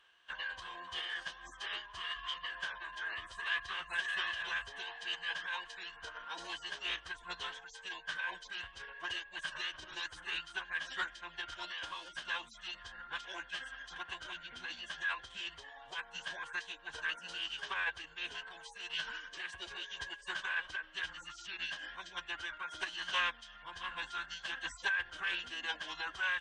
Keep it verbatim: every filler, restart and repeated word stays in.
I wasn't there cause my lungs were still counting, but it was red blood stains on my shirt from the bullet holes dousing my organs, but the one you play is now kid. Rock these bars like it was nineteen eighty-five in Mexico City. There's the way you would survive, goddamn this is shitty. I wonder if I stay alive, my mama's on the other side, praying that I will arrive.